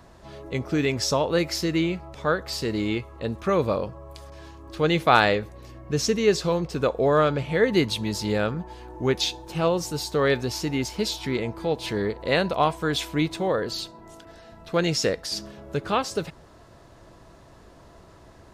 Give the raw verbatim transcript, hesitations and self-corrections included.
including Salt Lake City, Park City, and Provo. twenty-five. The city is home to the Orem Heritage Museum, which tells the story of the city's history and culture and offers free tours. twenty-six. The cost of